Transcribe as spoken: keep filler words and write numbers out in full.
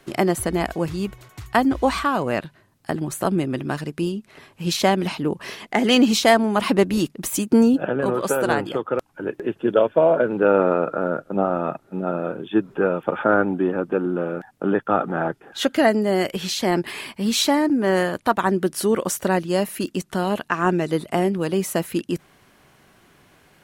أنا سناء وهيب أن أحاور المصمم المغربي هشام الحلو. أهلين هشام ومرحبا بيك بسيدني وبأستراليا. شكرا على الاستضافة. أنا أنا جد فرحان بهذا اللقاء معك. شكرا هشام. هشام طبعا بتزور أستراليا في إطار عمل الآن وليس في إطار